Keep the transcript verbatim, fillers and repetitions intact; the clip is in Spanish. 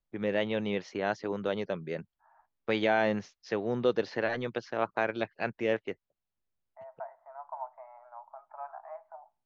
Primer año de universidad, segundo año también. Pues ya en segundo, tercer año empecé a bajar la cantidad de fiestas. Epa, y si uno como que no controla eso,